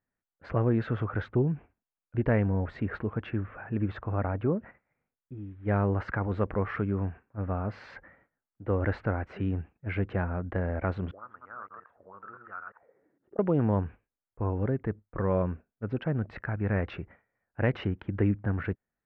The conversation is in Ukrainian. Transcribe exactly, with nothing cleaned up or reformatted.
Слава Ісусу Христу! Вітаємо всіх слухачів Львівського радіо. І я ласкаво запрошую вас до ресторації життя, де разом з вами я, отець Володимир Яра, спробуємо поговорити про надзвичайно цікаві речі. Речі, які дають нам життя.